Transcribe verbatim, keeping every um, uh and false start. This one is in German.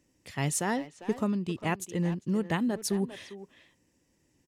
Kreissaal, hier kommen die ÄrztInnen nur dann dazu,